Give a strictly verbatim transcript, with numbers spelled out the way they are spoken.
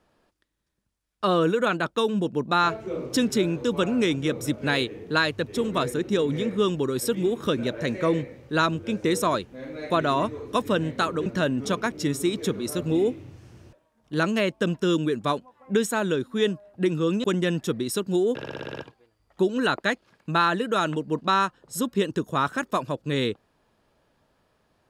Ở Lữ đoàn Đặc công một một ba, chương trình tư vấn nghề nghiệp dịp này lại tập trung vào giới thiệu những gương bộ đội xuất ngũ khởi nghiệp thành công, làm kinh tế giỏi, qua đó góp phần tạo động thần cho các chiến sĩ chuẩn bị xuất ngũ. Lắng nghe tâm tư nguyện vọng, đưa ra lời khuyên, định hướng những quân nhân chuẩn bị xuất ngũ cũng là cách mà Lữ đoàn một một ba giúp hiện thực hóa khát vọng học nghề.